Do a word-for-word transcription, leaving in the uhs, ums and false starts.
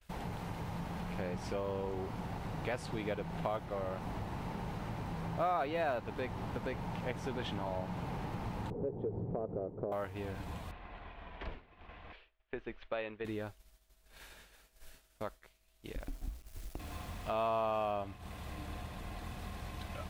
Okay, so guess we gotta park our. Oh yeah, the big the big exhibition hall. Let's just park our car here. Physics by Nvidia. Fuck yeah. Um.